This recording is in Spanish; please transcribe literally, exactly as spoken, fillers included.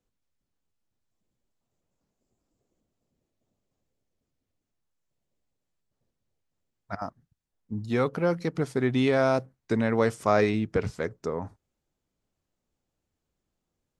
Ah, yo creo que preferiría tener wifi perfecto.